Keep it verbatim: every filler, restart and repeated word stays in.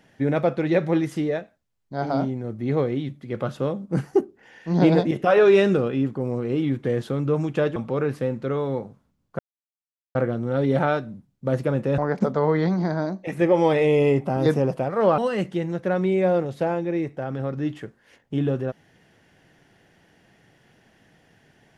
de una patrulla de policía y Ajá. nos dijo, hey, ¿qué pasó? Y, no- y estaba lloviendo y como, hey, ustedes son dos muchachos van por el centro cargando una vieja básicamente. Como que está todo bien, ajá. Este como, eh, Y están- se la el- están robando. No, es que es nuestra amiga, donó sangre y estaba mejor dicho. Y los de